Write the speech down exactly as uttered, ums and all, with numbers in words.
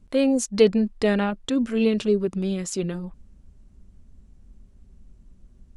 Things didn't turn out too brilliantly with me, as you know.